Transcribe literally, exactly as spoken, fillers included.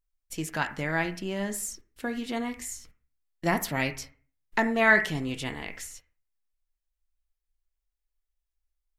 He's got their ideas for eugenics. That's right. American eugenics.